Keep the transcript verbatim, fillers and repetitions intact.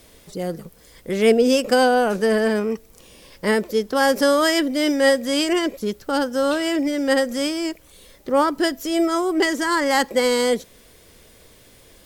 J'ai mis des cordes. Un petit oiseau est venu me dire, un petit oiseau est venu me dire, trois petits mots mais en latin.